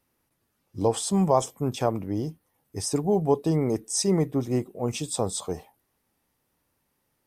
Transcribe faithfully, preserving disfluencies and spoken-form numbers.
Лувсан Балдан чамд би эсэргүү будын эцсийн мэдүүлгийг уншиж сонсгоё.